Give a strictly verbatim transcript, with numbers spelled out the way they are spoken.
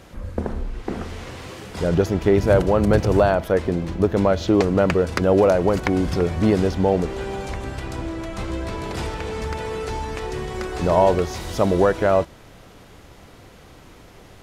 Now, just in case I have one mental lapse, I can look at my shoe and remember, you know, what I went through to be in this moment. You know, all this summer workout,